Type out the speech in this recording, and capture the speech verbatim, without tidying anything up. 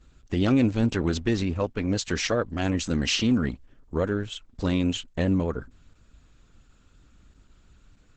The young inventor was busy helping Mister Sharp manage the machinery, rudders, planes, and motor.